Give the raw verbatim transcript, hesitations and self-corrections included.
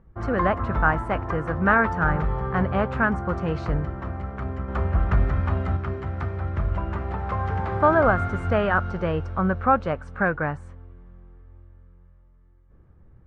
to electrify sectors of maritime and air transportation. Follow us to stay up to date on the project's progress.